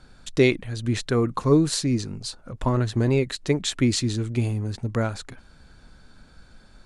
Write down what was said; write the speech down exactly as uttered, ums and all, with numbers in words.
state has bestowed closed seasons upon as many extinct species of game as Nebraska.